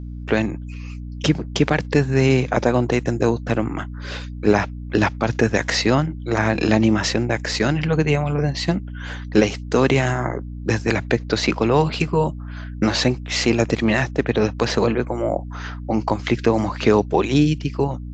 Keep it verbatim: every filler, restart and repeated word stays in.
En- ¿Qué, qué partes de Attack on Titan te gustaron más? ¿Las, las partes de acción? La, ¿la animación de acción es lo que te llamó la atención? ¿La historia desde el aspecto psicológico? No sé si la terminaste, pero después se vuelve como un conflicto como geopolítico.